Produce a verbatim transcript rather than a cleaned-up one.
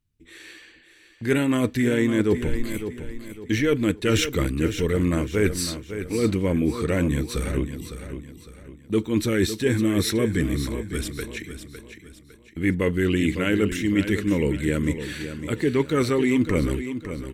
Granáty aj nedopolky. Žiadna ťažká, neporemná vec, ledva mu chrániaca hrudí. Dokonca aj stehná a slabiny mal bezpečí. Vybavili ich najlepšími technológiami, aké dokázali implementovať.